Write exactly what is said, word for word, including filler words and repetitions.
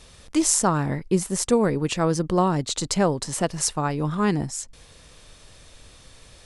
This, sire, is the story which I was obliged to tell to satisfy your highness.